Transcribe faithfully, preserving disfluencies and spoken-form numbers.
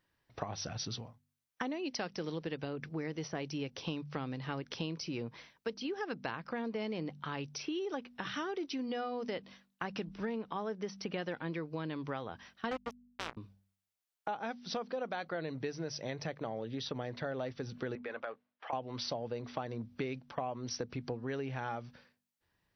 process as well. I know you talked a little bit about where this idea came from and how it came to you, but do you have a background then in I T? Like, how did you know that I could bring all of this together under one umbrella? How did you... Uh, I've, so I've got a background in business and technology, so my entire life has really been about problem solving, finding big problems that people really have